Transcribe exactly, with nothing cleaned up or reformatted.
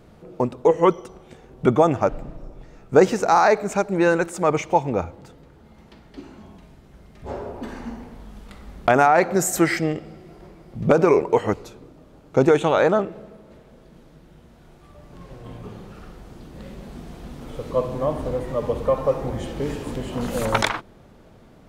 und Uhud begonnen hatten. Welches Ereignis hatten wir letztes Mal besprochen gehabt? Ein Ereignis zwischen Badr und Uhud. Könnt ihr euch noch erinnern? Ich habe gerade den Namen vergessen, aber es gab halt ein Gespräch zwischen... Äh